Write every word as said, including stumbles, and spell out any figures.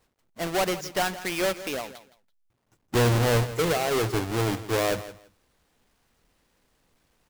and what it's done for your field? Well, uh, A I is a really broad